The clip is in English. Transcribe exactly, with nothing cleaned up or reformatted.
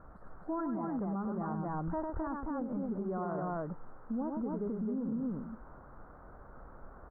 Horn nests among them, trespassing into the yard. What does this mean?